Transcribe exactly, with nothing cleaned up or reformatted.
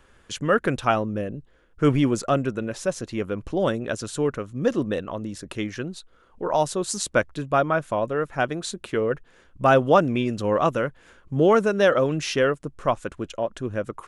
mercantile men, whom he was under the necessity of employing as a sort of middlemen on these occasions, were also suspected by my father of having secured, by one means or other, more than their own share of the profit which ought to have accrued.